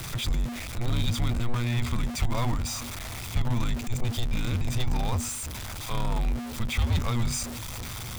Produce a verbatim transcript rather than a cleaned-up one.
actually. And then I just went M I A for like two hours. People were like, is Nikki dead? Is he lost? Um, but truly, I was,